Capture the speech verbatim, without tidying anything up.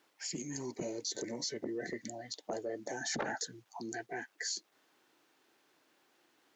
Female birds can also be recognized by their dash pattern on their backs.